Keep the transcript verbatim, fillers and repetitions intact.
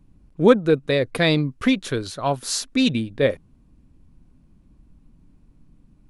Would that there came preachers of speedy death.